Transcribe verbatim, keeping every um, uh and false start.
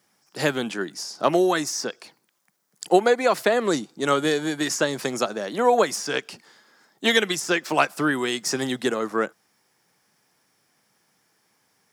have injuries. I'm always sick. Or maybe our family, you know, they're, they're saying things like that. You're always sick. You're going to be sick for like three weeks and then you get over it.